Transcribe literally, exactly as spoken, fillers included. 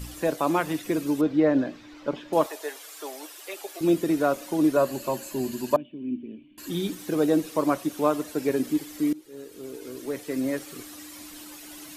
certo à margem esquerda do Guadiana, a resposta em termos de saúde, em complementaridade com a Unidade Local de Saúde do Baixo Alentejo e trabalhando de forma articulada para garantir que uh, uh, o S N S